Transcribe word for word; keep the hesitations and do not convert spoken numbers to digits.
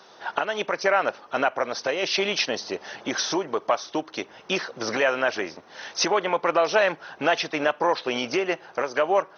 Она не про тиранов, она про настоящие личности, их судьбы, поступки, их взгляды на жизнь. Сегодня мы продолжаем начатый на прошлой неделе разговор